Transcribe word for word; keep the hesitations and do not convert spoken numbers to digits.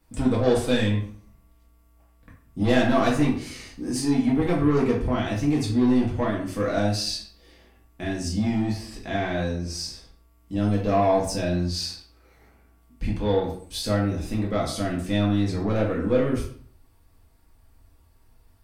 through the whole thing. Yeah, no, I think so you bring up a really good point. I think it's really important for us as youth, as young adults, as people starting to think about starting families or whatever, whatever